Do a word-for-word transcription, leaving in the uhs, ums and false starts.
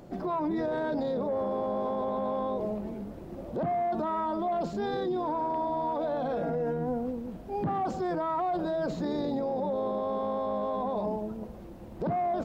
光夜内哦，来到了深渊，那是那的深渊。